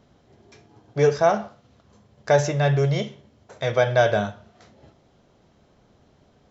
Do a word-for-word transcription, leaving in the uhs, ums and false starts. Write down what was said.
Milkha Kasinadhuni and Vandana